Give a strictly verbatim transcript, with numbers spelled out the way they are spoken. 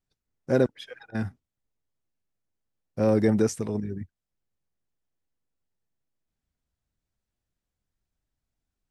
انا مش انا. اه جامده يا اسطى الاغنيه دي.